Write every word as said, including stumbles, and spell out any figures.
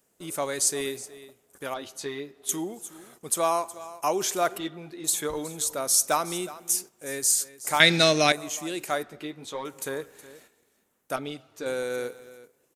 I V S E-Bereich C zu. Und zwar ausschlaggebend ist für uns, dass damit es keinerlei Schwierigkeiten geben sollte, damit äh,